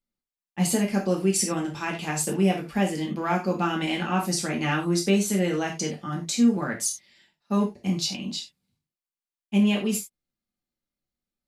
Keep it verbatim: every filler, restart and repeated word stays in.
I said a couple of weeks ago on the podcast that we have a president, Barack Obama, in office right now who is basically elected on two words, hope and change. And yet we